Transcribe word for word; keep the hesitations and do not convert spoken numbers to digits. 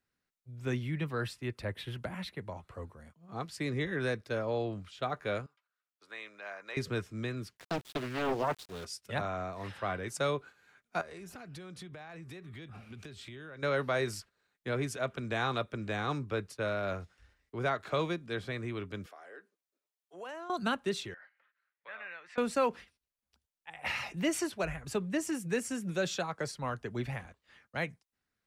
the University of Texas basketball program. I'm seeing here that uh, old Shaka was named uh, Naismith Men's Coach of the Year watch list yeah. uh, on Friday. So uh, he's not doing too bad. He did good this year. I know everybody's, you know, he's up and down, up and down, but uh, without COVID, they're saying he would have been fired. Well, not this year. No, no, no. So, so uh, this is what happened. So this is this is the Shaka Smart that we've had, right?